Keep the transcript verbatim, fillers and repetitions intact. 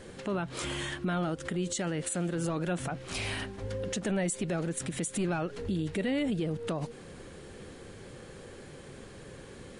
Mala otkrića Aleksandra Zografa. četrnaesti Beogradski festival igre je u toku.